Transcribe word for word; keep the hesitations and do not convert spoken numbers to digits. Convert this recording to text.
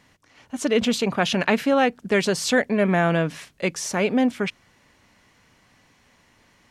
That's an interesting question. I feel like there's a certain amount of excitement for